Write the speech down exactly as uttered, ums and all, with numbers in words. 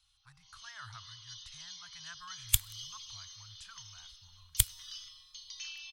I declare, Hubbard, you're tanned like an aboriginal, and you look like one, too, laughed Maloney.